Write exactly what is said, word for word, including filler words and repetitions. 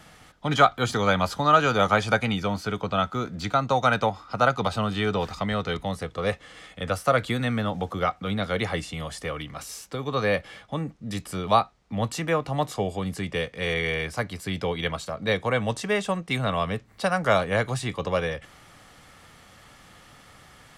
こんにちは、よしでございます。このラジオでは会社だけに依存することなく、時間とお金と働く場所の自由度を高めようというコンセプトで、えー、脱サラきゅうねんめの僕がど田舎より配信をしております。ということで、本日はモチベを保つ方法について、えー、さっきツイートを入れました。で、これモチベーションっていうのはめっちゃなんかややこしい言葉で、